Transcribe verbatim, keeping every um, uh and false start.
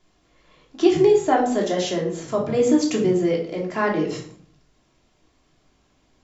Give me some suggestions for places to visit in Cardiff.